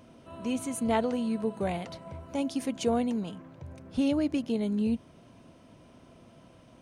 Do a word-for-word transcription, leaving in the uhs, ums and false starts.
This is Natalie Ubel Grant. Thank you for joining me. Here we begin a new